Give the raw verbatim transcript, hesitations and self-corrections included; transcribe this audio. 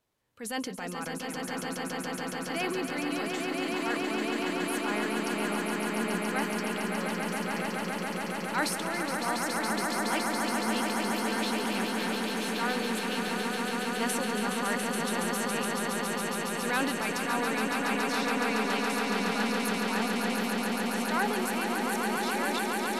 Presented by Modern Today we bring you a truly heartwarming, inspiring tale, breathtaking. Our story revolves around our life-like Starling's nestled in the heart of the Genesis, surrounded by towering pines, shimmering lakes, and abundance of wildlife. Starling's